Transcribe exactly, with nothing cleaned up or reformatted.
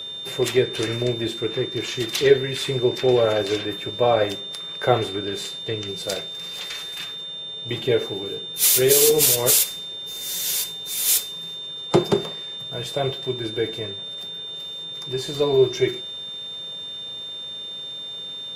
Forget to remove this protective sheet. Every single polarizer that you buy comes with this thing inside. Be careful with it. Spray a little more. Now it's time to put this back in. This is a little tricky.